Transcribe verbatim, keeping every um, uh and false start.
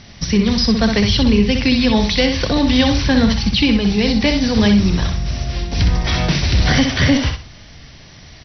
Les enseignants sont impatients de les accueillir en classe, ambiance à l'Institut Emmanuel d'Alzon-Annibes. Très stressé.